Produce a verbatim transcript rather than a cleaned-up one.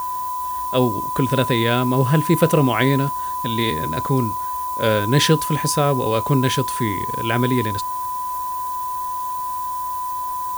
أو كل ثلاثة أيام، أو هل في فترة معينة اللي أن أكون نشط في الحساب أو أكون نشط في العملية اللي